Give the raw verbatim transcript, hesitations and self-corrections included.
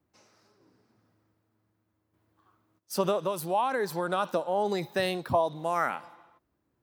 So th- those waters were not the only thing called Mara.